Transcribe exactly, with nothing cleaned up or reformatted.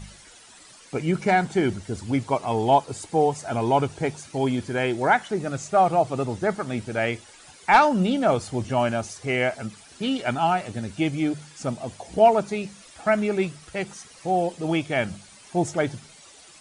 But you can too, because we've got a lot of sports and a lot of picks for you today. We're actually going to start off a little differently today. Al Ninos will join us here, and he and I are going to give you some quality Premier League picks for the weekend. Full slate of